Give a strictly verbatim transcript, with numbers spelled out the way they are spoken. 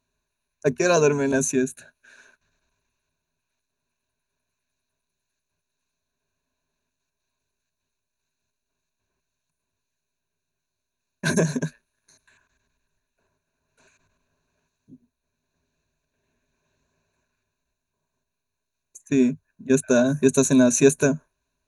¿A qué hora duermen la siesta? Sí, ya está, ya estás en la siesta.